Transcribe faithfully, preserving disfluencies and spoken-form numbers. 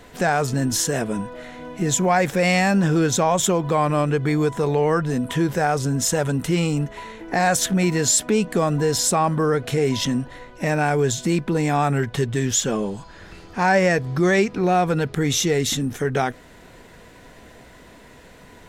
two thousand seven. His wife Anne, who has also gone on to be with the Lord in two thousand seventeen, asked me to speak on this somber occasion, and I was deeply honored to do so. I had great love and appreciation for Doctor